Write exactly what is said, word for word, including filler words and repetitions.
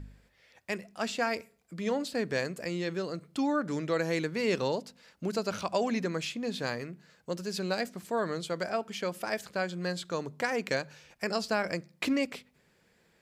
En als jij Beyoncé bent en je wil een tour doen door de hele wereld, moet dat een geoliede machine zijn. Want het is een live performance waarbij elke show vijftigduizend mensen komen kijken. En als daar een knik